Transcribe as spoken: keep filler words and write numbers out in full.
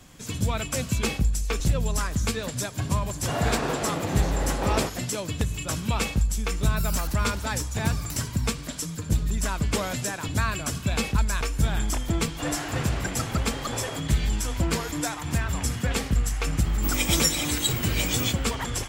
This is what I'm into. So chill while I instill that my almost fulfill the proposition. Yo, this is a must. To these lines are my rhymes I attest. These are the words that I manifest. I manifest. These are the words that I manifest.